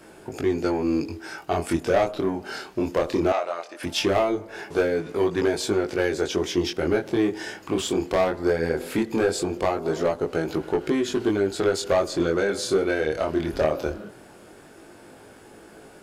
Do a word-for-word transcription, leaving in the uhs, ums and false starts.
Cuprinde un anfiteatru, un patinar artificial de o dimensiune treizeci ori cincisprezece metri, plus un parc de fitness, un parc de joacă pentru copii și, bineînțeles, spațiile verzi de abilitate.